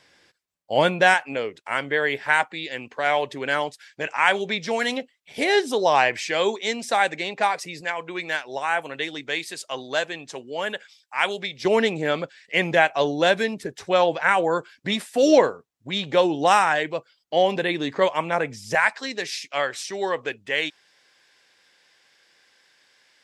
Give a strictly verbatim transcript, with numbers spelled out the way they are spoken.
On that note, I'm very happy and proud to announce that I will be joining his live show Inside the Gamecocks. He's now doing that live on a daily basis, eleven to one. I will be joining him in that eleven to twelve hour before we go live on the Daily Crow. I'm not exactly the sh- or sure of the date.